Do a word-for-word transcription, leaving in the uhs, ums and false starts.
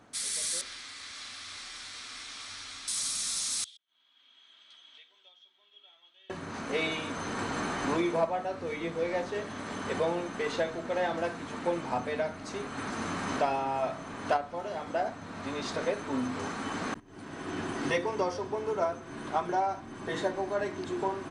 দেখুন দর্শক বন্ধুরা, আমাদের এই রুই ভাপাটা তৈরি হয়ে গেছে এবং প্রেসার কুকারে আমরা কিছুক্ষণ ভাপে রাখছি, তা তারপরে আমরা জিনিসটাকে তুলব। দেখুন দর্শক বন্ধুরা, আমরা প্রেসার কুকারে কিছুক্ষণ